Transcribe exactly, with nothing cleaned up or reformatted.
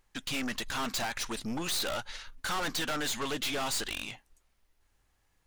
who came into contact with Musa, commented on his religiosity.